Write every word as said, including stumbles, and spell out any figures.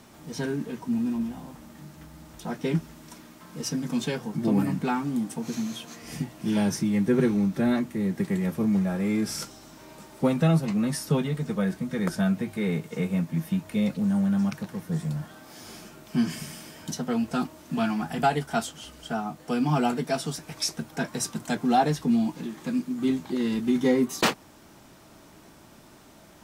Ese es el, el común denominador. ¿Sabes qué? Ese es mi consejo. Bueno. Tomen un plan y enfóquense en eso. La siguiente pregunta que te quería formular es: cuéntanos alguna historia que te parezca interesante que ejemplifique una buena marca profesional. Hmm. Esa pregunta, bueno, hay varios casos. O sea, podemos hablar de casos espect espectaculares como el Bill, eh, Bill Gates